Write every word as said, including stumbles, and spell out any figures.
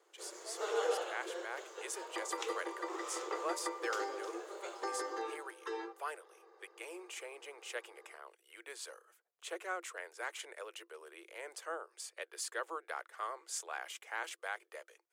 So there's cash back isn't just for credit cards. Plus, there are no fees, period. Finally, the game-changing checking account you deserve. Check out transaction eligibility and terms at discover.com slash cashback debit.